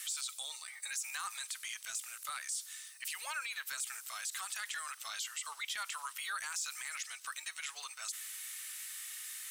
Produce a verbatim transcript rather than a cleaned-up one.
purposes only and is not meant to be investment advice. If you want or need investment advice, contact your own advisors or reach out to Revere Asset Management for individual investment.